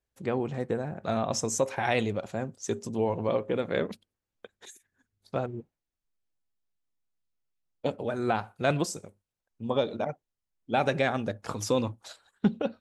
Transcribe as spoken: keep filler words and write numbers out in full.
جو الهادي ده، انا اصلا السطح عالي بقى فاهم، ست ادوار بقى وكده فاهم. ف ولع. لا بص، المره القعده القعدة الجايه عندك خلصانه.